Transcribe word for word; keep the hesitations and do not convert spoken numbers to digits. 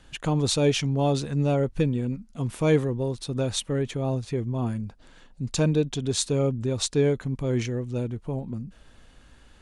Each conversation was, in their opinion, unfavourable to their spirituality of mind, and tended to disturb the austere composure of their deportment.